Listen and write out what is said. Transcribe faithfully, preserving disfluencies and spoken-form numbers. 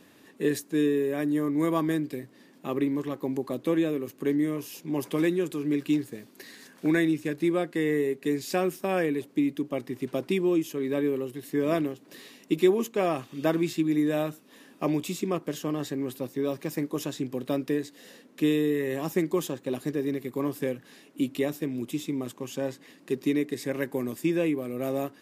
Este año nuevamente abrimos la convocatoria de los Premios Mostoleños dos mil quince, una iniciativa que, que ensalza el espíritu participativo y solidario de los ciudadanos y que busca dar visibilidad a muchísimas personas en nuestra ciudad que hacen cosas importantes, que hacen cosas que la gente tiene que conocer y que hacen muchísimas cosas que tiene que ser reconocida y valorada